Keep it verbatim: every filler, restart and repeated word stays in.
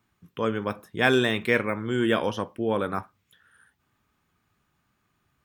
toimivat jälleen kerran myyjäosapuolena.